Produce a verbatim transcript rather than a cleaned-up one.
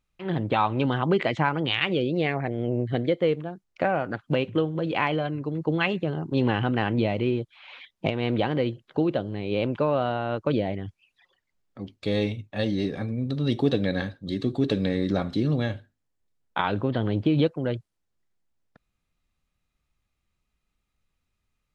nó hình tròn nhưng mà không biết tại sao nó ngã về với nhau thành hình trái tim đó, cái là đặc biệt luôn, bởi vì ai lên cũng cũng ấy chứ. Nhưng mà hôm nào anh về đi, em em dẫn anh đi, cuối tuần này em có uh, có về nè. Ok. Ê, vậy anh tính đi cuối tuần này nè, vậy tôi cuối tuần này làm chuyến luôn ha. Ờ cuối tuần này chứ dứt cũng đi.